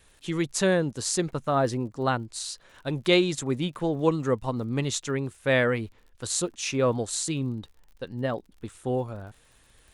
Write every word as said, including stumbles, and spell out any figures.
He returned the sympathizing glance, and gazed with equal wonder upon the ministering fairy, for such she almost seemed, that knelt before her.